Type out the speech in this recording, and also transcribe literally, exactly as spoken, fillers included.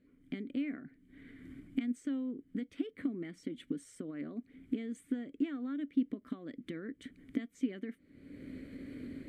and air. And so the take-home message with soil is that, yeah, a lot of people call it dirt. That's the other